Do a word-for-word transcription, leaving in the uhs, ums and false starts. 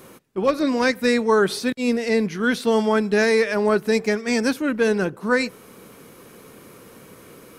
It wasn't like they were sitting in Jerusalem one day and were thinking, man, this would have been a great